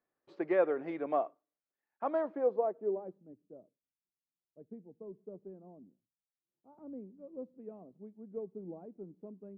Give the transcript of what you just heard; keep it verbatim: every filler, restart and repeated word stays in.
together and heat them up. How many ever feels like your life's mixed up? Like people throw stuff in on you. I mean, let's be honest. We, we go through life and some things